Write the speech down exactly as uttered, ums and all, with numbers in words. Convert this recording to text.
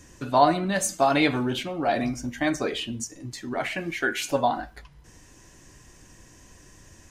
The voluminous body of original writings and translations into Russian Church Slavonic.